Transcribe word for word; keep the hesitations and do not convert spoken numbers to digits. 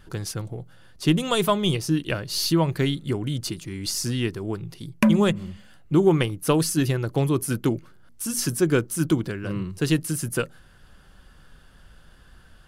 跟生活。其实另外一方面也是呃希望可以有力解决于失业的问题，因为如果每周四天的工作制度支持这个制度的人，嗯、这些支持者